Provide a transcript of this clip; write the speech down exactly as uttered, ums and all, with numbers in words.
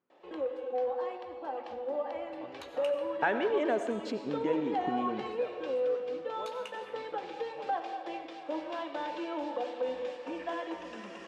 Aminu yana son cin indomi kullum.